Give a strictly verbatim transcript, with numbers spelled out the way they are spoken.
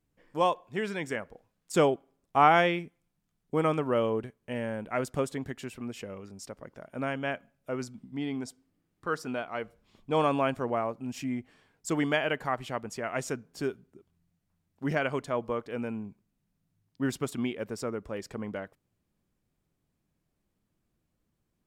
Well, here's an example. So I went on the road and I was posting pictures from the shows and stuff like that. And I met, I was meeting this person that I've known online for a while. And she, so we met at a coffee shop in Seattle. I said to, we had a hotel booked and then we were supposed to meet at this other place coming back.